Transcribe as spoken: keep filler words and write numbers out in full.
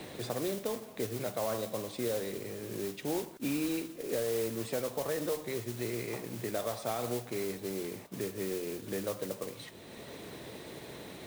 Sarmiento, que es de una cabaña conocida de, de Chubut, y eh, Luciano Correndo, que es de, de la raza Angus, que es de, desde el norte de la provincia.